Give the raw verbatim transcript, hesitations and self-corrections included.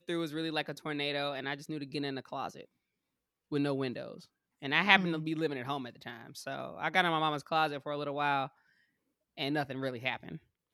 through was really like a tornado, and I just knew to get in a closet with no windows. And I happened mm. to be living at home at the time. So I got in my mama's closet for a little while, and nothing really happened.